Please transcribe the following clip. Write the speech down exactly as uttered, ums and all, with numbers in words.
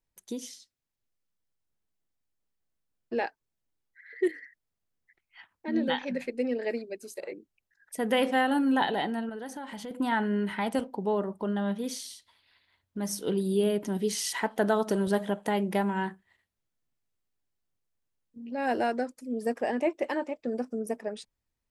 كيش. لا، انا لا، الوحيده في الدنيا الغريبه دي تقريبا. تصدقي فعلا لا، لان المدرسة وحشتني عن حياة الكبار. كنا ما فيش مسؤوليات، ما فيش حتى ضغط المذاكرة بتاع الجامعة. لا لا، ضغط المذاكره، انا تعبت انا تعبت من ضغط المذاكره، مش